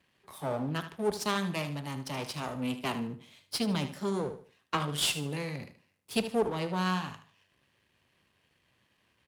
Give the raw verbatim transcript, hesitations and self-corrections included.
ของนักพูดสร้างแรงบันดาลใจชาวอเมริกันชื่อ Michael Altshuler ที่พูดไว้ว่า